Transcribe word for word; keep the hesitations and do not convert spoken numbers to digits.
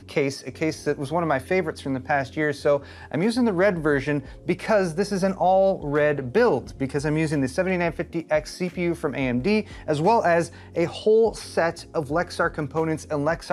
case, a case that was one of my favorites from the past year. So I'm using the red version because this is an all red build, because I'm using the seventy-nine fifty X C P U from A M D, as well as a whole set of Lexar components and Lexar